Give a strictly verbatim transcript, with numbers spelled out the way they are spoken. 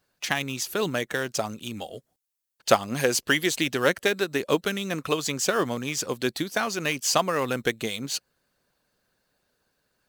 Chinese filmmaker Zhang Yimou. Zhang has previously directed the opening and closing ceremonies of the two thousand eight Summer Olympic Games